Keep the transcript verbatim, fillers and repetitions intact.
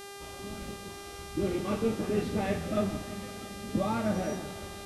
जो हिमाचल प्रदेश का एकदम द्वार है।